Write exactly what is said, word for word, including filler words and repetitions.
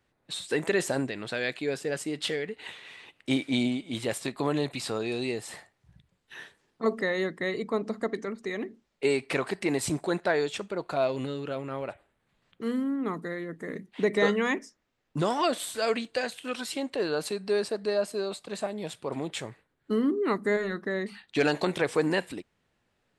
Eso está interesante, no sabía que iba a ser así de chévere. Y, y, y ya estoy como en el episodio diez. Ok, ok. ¿Y cuántos capítulos tiene? Eh, creo que tiene cincuenta y ocho, pero cada uno dura una hora. Mm, ok, ok. ¿De qué año es? No, es ahorita esto es reciente, hace, debe ser de hace dos, tres años, por mucho. Mm, ok, ok. Yo la encontré, fue en Netflix.